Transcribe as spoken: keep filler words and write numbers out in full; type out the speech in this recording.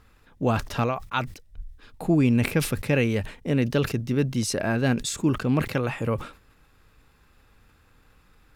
waa talo cad kuwiina ka fakaraya inay dalka dibaddiisa aadaan iskuulka marka la xiro